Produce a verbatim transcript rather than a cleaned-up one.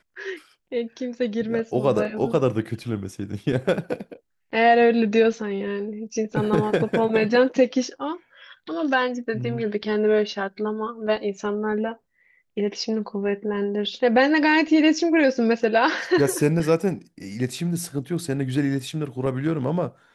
E, kimse Ya girmesin o kadar odaya o da. kadar da kötülemeseydin ya. Eğer öyle diyorsan yani. Hiç insanla muhatap olmayacağım. Tek iş o. Ama bence dediğim Hmm. gibi kendi böyle şartlama ve insanlarla iletişimini kuvvetlendir. Ya benimle gayet iyi iletişim kuruyorsun mesela. Ya seninle zaten iletişimde sıkıntı yok. Seninle güzel iletişimler kurabiliyorum ama